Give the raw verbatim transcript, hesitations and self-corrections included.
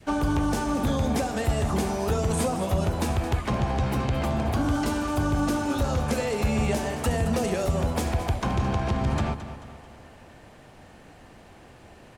Nunca me juró su amor, uh, lo creía eterno yo.